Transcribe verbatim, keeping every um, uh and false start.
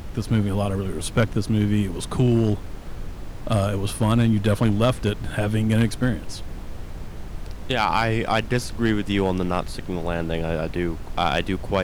this movie a lot. I really respect this movie. It was cool. Uh, it was fun, and you definitely left it having an experience. Yeah, I, I disagree with you on the not sticking the landing. I, I do I do quite